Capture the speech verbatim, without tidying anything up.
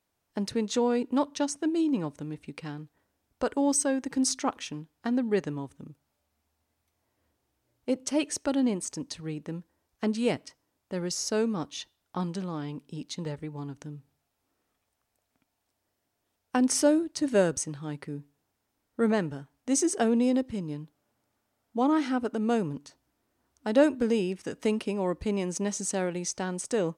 and to enjoy not just the meaning of them if you can, but also the construction and the rhythm of them. It takes but an instant to read them, and yet there is so much underlying each and every one of them. And so to verbs in haiku. Remember, this is only an opinion, one I have at the moment. I don't believe that thinking or opinions necessarily stand still,